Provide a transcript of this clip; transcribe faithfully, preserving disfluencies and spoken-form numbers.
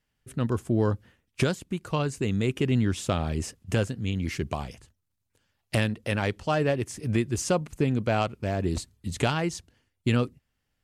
Number four, just because they make it in your size doesn't mean you should buy it. And and I apply that. It's the, the sub thing about that is, is guys, you know,